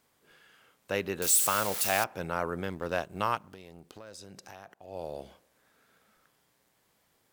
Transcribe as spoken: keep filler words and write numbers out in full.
They did a spinal tap, and I remember that not being pleasant at all.